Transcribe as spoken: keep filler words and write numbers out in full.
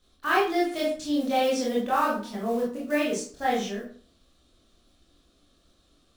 I lived fifteen days in a dog kennel with the greatest pleasure.